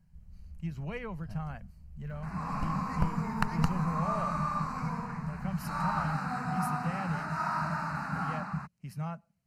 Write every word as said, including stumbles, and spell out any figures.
He's way over time, you know. He, he, he's overall, when it comes to time, he's the daddy, but yet he's not